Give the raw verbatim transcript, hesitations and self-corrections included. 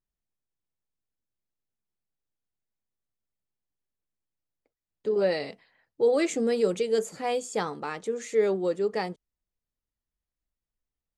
对，我为什么有这个猜想吧，就是我就感